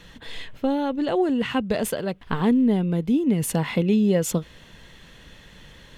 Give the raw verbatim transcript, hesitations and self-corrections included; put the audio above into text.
فبالأول حابة أسألك عن مدينة ساحلية صغيرة